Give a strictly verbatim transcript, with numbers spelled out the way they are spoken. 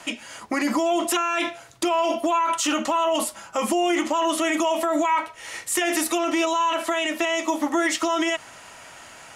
When you go outside, don't walk to the puddles. Avoid the puddles when you go for a walk, since it's going to be a lot of rain in Vancouver, British Columbia.